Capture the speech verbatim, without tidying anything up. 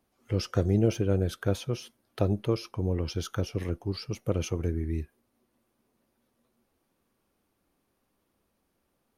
Los caminos eran escasos tantos como los escasos recursos para sobrevivir.